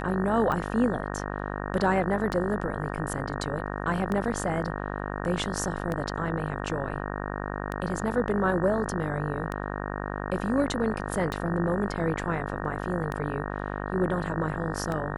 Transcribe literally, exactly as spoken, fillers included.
I know, I feel it, but I have never deliberately consented to it. I have never said, they shall suffer that I may have joy. It has never been my will to marry you. If you were to win consent from the momentary triumph of my feeling for you, you would not have my whole soul.